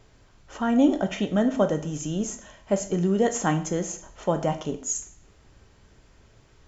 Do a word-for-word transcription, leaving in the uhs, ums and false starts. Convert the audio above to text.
finding a treatment for the disease has eluded scientists for decades